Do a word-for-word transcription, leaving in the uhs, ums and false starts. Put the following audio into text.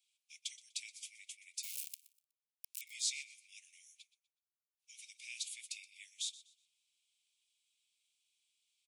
October tenth, twenty twenty-two. The Museum of Modern Art. Over the past fifteen years.